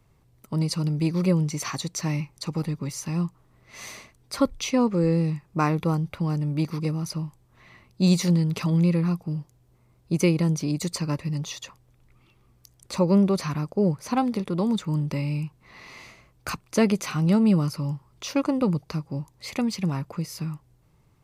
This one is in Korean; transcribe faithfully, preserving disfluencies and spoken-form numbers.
언니 저는 미국에 온 지 사 주 차에 접어들고 있어요. 첫 취업을 말도 안 통하는 미국에 와서 이 주는 격리를 하고 이제 일한 지 이 주 차가 되는 주죠. 적응도 잘하고 사람들도 너무 좋은데 갑자기 장염이 와서 출근도 못하고 시름시름 앓고 있어요.